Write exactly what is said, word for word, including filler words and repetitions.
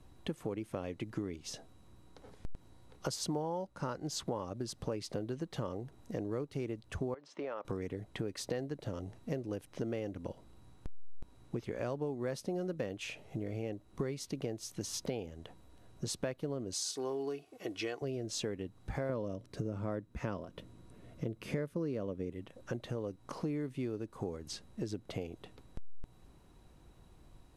to forty-five degrees. A small cotton swab is placed under the tongue and rotated towards the operator to extend the tongue and lift the mandible. With your elbow resting on the bench and your hand braced against the stand, the speculum is slowly and gently inserted parallel to the hard palate and carefully elevated until a clear view of the chords is obtained.